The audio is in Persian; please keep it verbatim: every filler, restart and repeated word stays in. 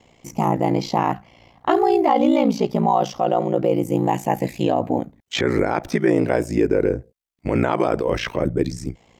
کردن شهر، اما این دلیل نمیشه که ما آشغالامونو بریزیم وسط خیابون. چه ربطی به این قضیه داره؟ ما نباید آشغال بریزیم.